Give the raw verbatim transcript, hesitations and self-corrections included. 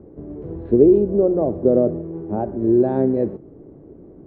Schweden und Novgorod hatten lange